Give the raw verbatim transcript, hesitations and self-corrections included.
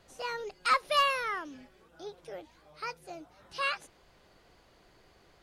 Sound F M. Adrian Hudson, Task.